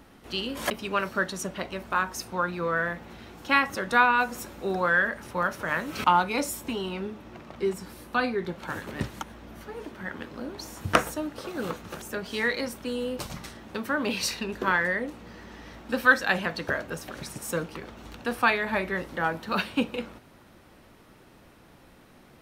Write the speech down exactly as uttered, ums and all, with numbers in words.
If you want to purchase a pet gift box for your cats or dogs or for a friend. August theme is fire department. Fire department, Luce. So cute. So here is the information card. The first, I have to grab this first. It's so cute. The fire hydrant dog toy.